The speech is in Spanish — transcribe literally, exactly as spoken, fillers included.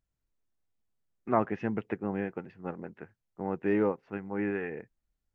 No, que siempre esté conmigo incondicionalmente. Como te digo, soy muy de